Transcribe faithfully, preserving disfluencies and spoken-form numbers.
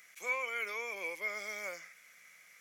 Pour it over.